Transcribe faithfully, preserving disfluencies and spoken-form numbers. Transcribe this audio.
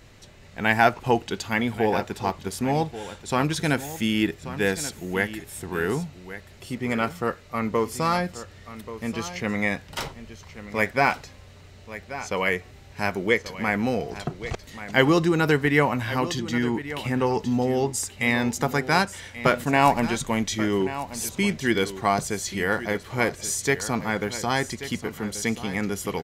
And I have poked a tiny hole at the top of this mold, so I'm just going to feed this wick through, keeping enough for on both sides, and just trimming it like that. So I have wicked my mold. I will do another video on how to do candle molds and stuff like that, but for now I'm just going to speed through this process here. I put sticks on either side to keep it from sinking in this little